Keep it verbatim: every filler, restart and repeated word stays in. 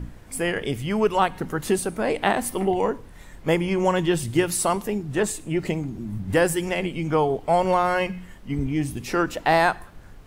there. If you would like to participate, ask the Lord. Maybe you want to just give something. Just you can designate it. You can go online. You can use the church app.